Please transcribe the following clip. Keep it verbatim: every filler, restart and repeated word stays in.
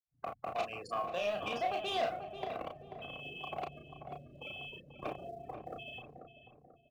He's not there. He's over here.